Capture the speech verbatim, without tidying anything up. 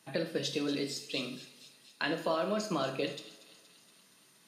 Cattle festival is spring, and a farmer's market